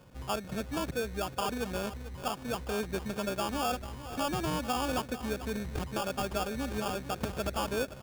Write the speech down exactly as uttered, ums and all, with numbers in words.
और घटना से व्यापारियों में काफी आक्रोश देखने को मिल रहा है। थाना गाँव इलाके की घटना बताई जा रही है। बता दे